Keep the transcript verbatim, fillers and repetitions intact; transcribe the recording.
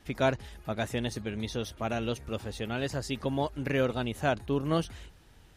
vacaciones y permisos para los profesionales, así como reorganizar turnos